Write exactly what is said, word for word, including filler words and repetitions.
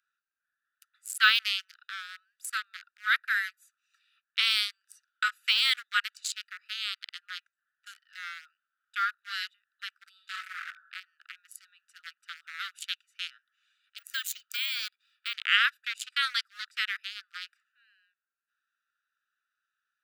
signing um, some records, and a fan wanted to shake her hand, and like the um, Darkwood like leaned over, and I'm assuming to like tell her, oh, shake his hand, and so she did, and after she kind of like looked at her hand like, hmm,